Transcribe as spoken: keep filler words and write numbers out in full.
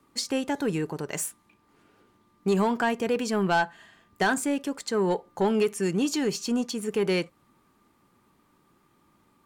していたということです。日本海テレビジョンは男性局長を今月にじゅうしちにち付で